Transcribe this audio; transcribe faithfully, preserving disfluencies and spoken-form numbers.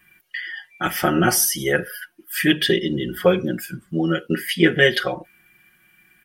Afanassjew führte in den folgenden fünf Monaten vier Weltranglistenplätze.